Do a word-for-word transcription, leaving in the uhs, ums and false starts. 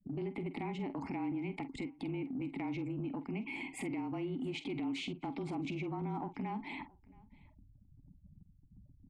byly ty vitráže ochráněny, tak před těmi vitrážovými okny se dávají ještě další tato zamřížovaná okna.